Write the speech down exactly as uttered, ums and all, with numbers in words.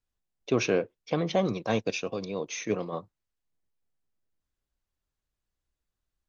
就是天门山，你那个时候你有去了吗？